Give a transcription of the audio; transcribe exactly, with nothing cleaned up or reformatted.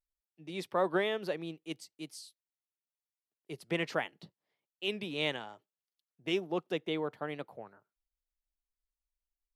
these programs, I mean, it's it's it's been a trend. Indiana, they looked like they were turning a corner.